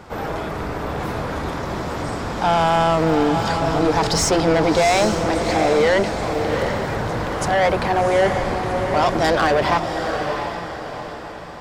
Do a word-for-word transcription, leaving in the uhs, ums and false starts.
Um, you have to see him every day, like kind of weird. It's already kind of weird. Well, then I would have